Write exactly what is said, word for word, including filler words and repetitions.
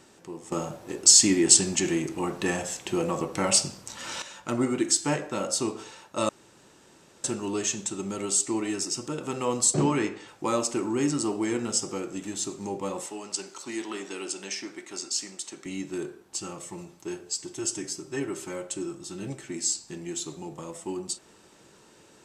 of uh, serious injury or death to another person. And we would expect that. So uh, in relation to the Mirror story is it's a bit of a non-story, whilst it raises awareness about the use of mobile phones, and clearly there is an issue because it seems to be that uh, from the statistics that they refer to that there's an increase in use of mobile phones.